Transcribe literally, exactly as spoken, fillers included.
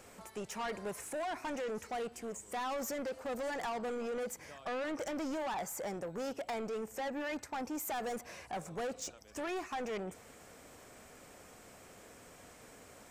The chart with four hundred twenty-two thousand equivalent album units earned in the U S in the week ending February twenty-seventh, of which three hundred